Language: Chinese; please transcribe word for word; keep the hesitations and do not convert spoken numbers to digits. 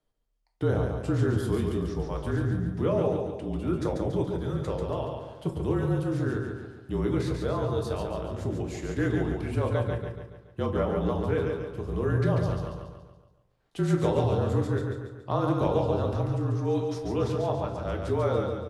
对啊，这是所以就是说嘛，就是你不要，我觉得找工作肯定能找得到。就很多人呢，就是有一个什么样的想法呢？就是我学这个，我就必须要干这个，要不然我浪费了。就很多人这样想的，就是搞得好像说是啊，就搞得好像他们就是说，除了生化反才之外的